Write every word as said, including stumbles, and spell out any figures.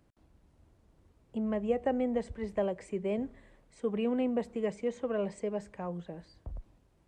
Immediatament després de l'accident s'obrí una investigació sobre les seves causes.